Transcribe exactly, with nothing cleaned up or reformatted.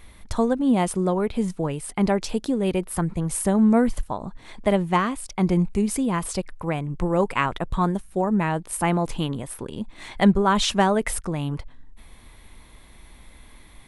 Ptolemaeus lowered his voice and articulated something so mirthful that a vast and enthusiastic grin broke out upon the four mouths simultaneously, and Blachevelle exclaimed,